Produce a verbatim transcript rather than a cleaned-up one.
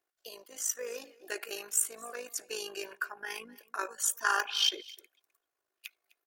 In this way, the game simulates being in command of a starship.